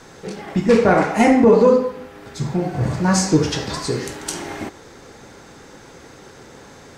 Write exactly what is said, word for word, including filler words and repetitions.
Бидний байгаа ам бол зөвхөн Бурханаас өгч чадах зүйл.